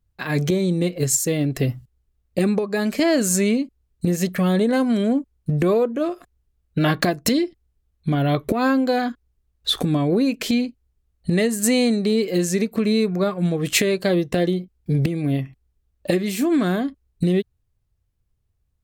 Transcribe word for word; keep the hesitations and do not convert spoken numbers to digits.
againe esente. Emboga nk'ezi nizitwariramu doodo, nakati, marakwanga, sukuma wiki n'ezindi eziri kuriibwa omu bicweka bitari bimwe. Ebijuma ni